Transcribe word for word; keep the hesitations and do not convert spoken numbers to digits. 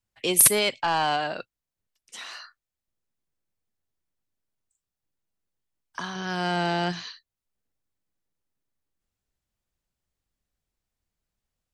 Is it uh uh